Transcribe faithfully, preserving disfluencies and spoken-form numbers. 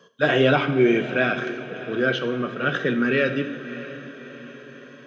لا هي لحم فراخ، وديها شاورما فراخ، الماريه دي